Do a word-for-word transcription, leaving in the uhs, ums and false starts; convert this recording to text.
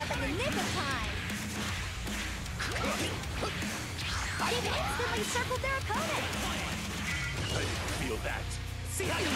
in the nick of time! They've instantly circled their opponent! I feel that! See how you